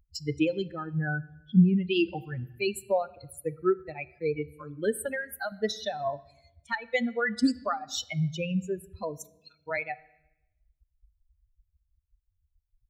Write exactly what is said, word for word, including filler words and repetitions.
to the Daily Gardener community over in Facebook. It's the group that I created for listeners of the show. Type in the word toothbrush and James's post will pop right up.